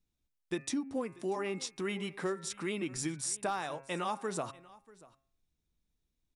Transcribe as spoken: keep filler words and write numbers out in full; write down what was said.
The two point four inch three D curved screen exudes style and offers a